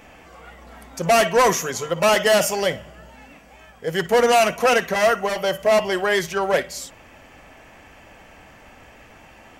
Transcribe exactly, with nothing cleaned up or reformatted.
to buy groceries or to buy gasoline. If you put it on a credit card, well, they've probably raised your rates.